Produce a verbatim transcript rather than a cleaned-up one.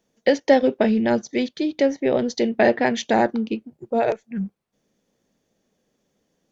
Es ist darüber hinaus wichtig, dass wir uns den Balkanstaaten gegenüber öffnen.